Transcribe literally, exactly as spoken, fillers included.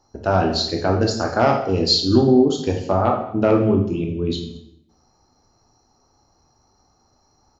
Detalls que cal destacar és l'ús que fa del multilingüisme.